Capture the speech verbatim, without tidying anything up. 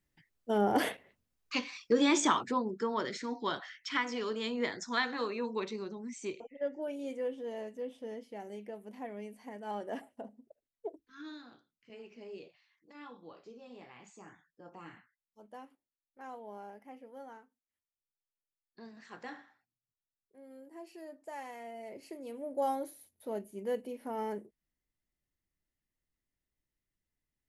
呃，有点小众，跟我的生活差距有点远，从来没有用过这个东西。我是故意就是就是选了一个不太容易猜到的。啊，可以可以，那我这边也来想一个吧。好的，那我开始问了。嗯，好的。嗯，它是在是你目光所及的地方